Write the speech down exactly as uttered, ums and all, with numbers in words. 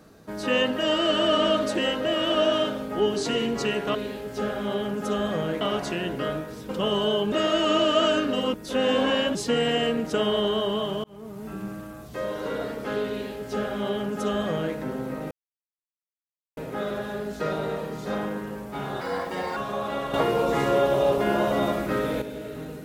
全能全能无心皆高将在大全能同能路全显彰将在